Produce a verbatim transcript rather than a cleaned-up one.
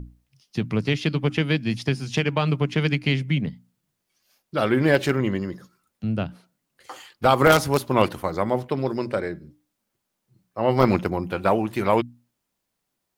Te plătește după ce vede. Deci trebuie să cere bani după ce vede că ești bine. Da, lui nu i-a cerut nimeni nimic. Da. Dar vreau să vă spun altă fază. Am avut o mormântare. Am avut mai multe mormântări, dar ultim, la ultim